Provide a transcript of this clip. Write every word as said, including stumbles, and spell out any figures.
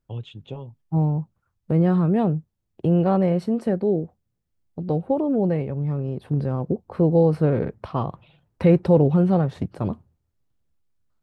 아, 진짜? 어, 왜냐하면 인간의 신체도 어떤 호르몬의 영향이 존재하고 그것을 다 데이터로 환산할 수 있잖아.